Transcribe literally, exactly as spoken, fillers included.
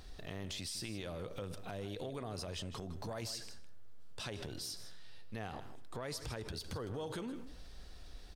and she's C E O of a organisation called Grace Papers. Now, Grace Papers, Prue, welcome.